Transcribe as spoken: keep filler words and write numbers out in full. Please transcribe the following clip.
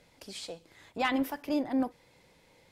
كليشيه، يعني مفكرين انه